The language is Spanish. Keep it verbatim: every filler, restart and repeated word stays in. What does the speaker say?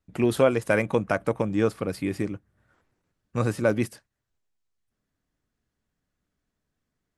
incluso al estar en contacto con Dios, por así decirlo. No sé si la has visto.